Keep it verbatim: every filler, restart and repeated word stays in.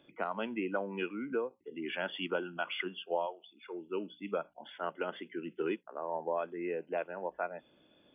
C'est quand même des longues rues, là. Les gens, s'ils veulent marcher le soir ou ces choses-là aussi, ben, on se sent plus en sécurité. Alors, on va aller de l'avant, on va faire un